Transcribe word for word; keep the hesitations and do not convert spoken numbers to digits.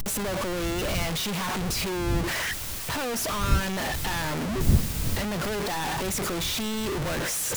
locally, and she happened to post on um, in the group that basically she works